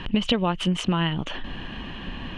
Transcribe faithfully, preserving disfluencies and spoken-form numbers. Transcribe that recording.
Mister Watson smiled.